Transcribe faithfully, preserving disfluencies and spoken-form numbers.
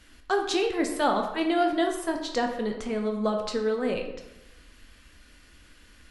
Of Jane herself, I know of no such definite tale of love to relate.